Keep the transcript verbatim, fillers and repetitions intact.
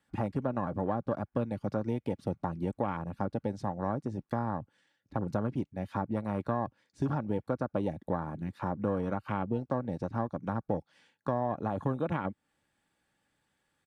แพงขึ้นมาหน่อยเพราะว่าตัว Apple เนี่ยเขาจะเรียกเก็บส่วนต่างเยอะกว่านะครับจะเป็นสองร้อยเจ็ดสิบเก้าถ้าผมจำไม่ผิดนะครับยังไงก็ซื้อผ่านเว็บก็จะประหยัดกว่านะครับโดยราคาเบื้องต้นเนี่ยจะเท่ากับหน้าปกก็หลายคนก็ถาม